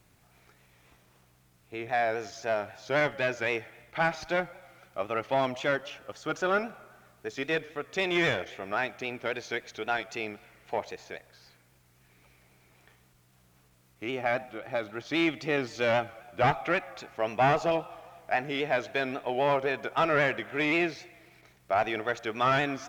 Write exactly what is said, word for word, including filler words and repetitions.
He has uh, served as a pastor of the Reformed Church of Switzerland. This he did for ten years, from nineteen thirty-six to nineteen forty-six. He had, has received his uh, doctorate from Basel, and he has been awarded honorary degrees by the University of Mainz